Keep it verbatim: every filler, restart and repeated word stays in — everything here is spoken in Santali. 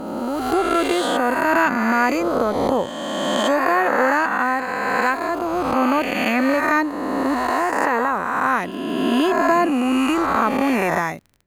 মধ্যপ্রদেশ সরকারাᱜ ᱢᱟᱨᱮᱱ তথ্য ᱡᱚᱜᱟᱲ ᱚᱲᱟᱜ ᱟᱨ ᱨᱟᱠᱷᱟ ᱫᱚᱦᱚ ᱛᱷᱚᱱᱚᱛ ᱮᱢ ᱞᱮᱠᱟᱱ ᱩᱫᱽᱫᱷᱟᱨ ᱪᱟᱞᱟᱣ ᱟᱨ ᱢᱤᱫ ᱵᱟᱨ ᱢᱩᱱᱫᱤᱞ ᱛᱷᱟᱯᱚᱱ ᱞᱮᱫᱟᱭ।